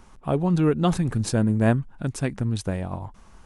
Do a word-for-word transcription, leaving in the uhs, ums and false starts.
I wonder at nothing concerning them, and take them as they are.